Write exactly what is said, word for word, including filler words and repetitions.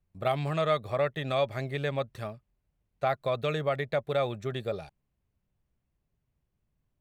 ବ୍ରାହ୍ମଣର ଘରଟି ନ ଭାଙ୍ଗିଲେ ମଧ୍ୟ, ତା କଦଳୀ ବାଡ଼ିଟା ପୂରା ଉଜୁଡ଼ିଗଲା ।